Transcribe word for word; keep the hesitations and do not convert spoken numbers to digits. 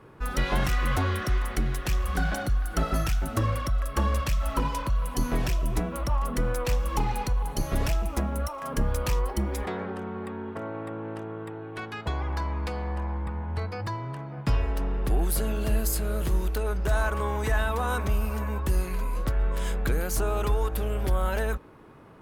Buzele sărută, dar nu iau aminte că sărutul moare